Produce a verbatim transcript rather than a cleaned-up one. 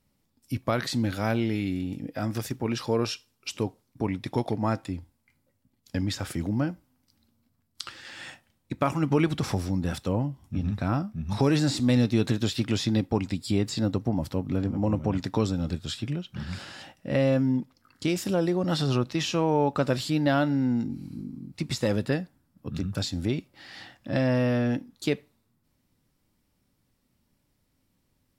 υπάρξει μεγάλη, αν δοθεί πολύς χώρος στο πολιτικό κομμάτι, εμείς θα φύγουμε. Υπάρχουν πολλοί που το φοβούνται αυτό γενικά, mm-hmm. χωρίς να σημαίνει ότι ο τρίτος κύκλος είναι πολιτική, έτσι να το πούμε αυτό, δηλαδή mm-hmm. μόνο πολιτικός δεν είναι ο τρίτος κύκλος. Mm-hmm. Ε, και ήθελα λίγο να σας ρωτήσω καταρχήν αν, τι πιστεύετε ότι mm-hmm. θα συμβεί ε, και